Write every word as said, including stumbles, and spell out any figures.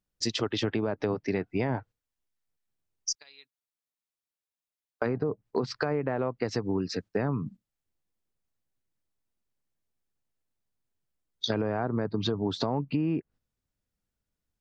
ऐसी छोटी छोटी बातें होती रहती हैं। उसका ये भाई तो उसका ये डायलॉग कैसे भूल सकते हैं हम। चलो यार मैं तुमसे पूछता हूँ कि